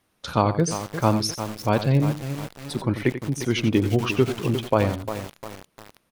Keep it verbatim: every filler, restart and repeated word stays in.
Trages kam es weiterhin zu Konflikten zwischen dem Hochstift und Bayern.